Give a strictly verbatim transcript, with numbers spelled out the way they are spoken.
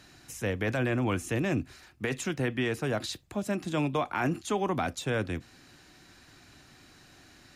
매달 내는 월세는 매출 대비해서 약 십 퍼센트 정도 안쪽으로 맞춰야 되고